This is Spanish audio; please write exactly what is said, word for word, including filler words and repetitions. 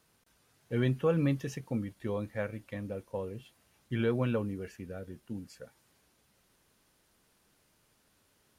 Eventualmente se convirtió en Henry Kendall College y luego en la Universidad de Tulsa.